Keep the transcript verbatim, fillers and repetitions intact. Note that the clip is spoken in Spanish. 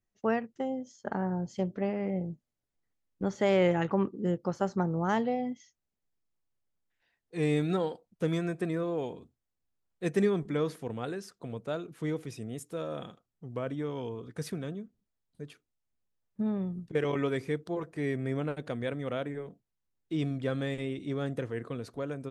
fuertes, a siempre, no sé, algo de cosas manuales. Eh, no, también he tenido, he tenido empleos formales como tal. Fui oficinista varios, casi un año, de hecho. Mm, Pero lo dejé porque me iban a cambiar mi horario y ya me iba a interferir con la escuela.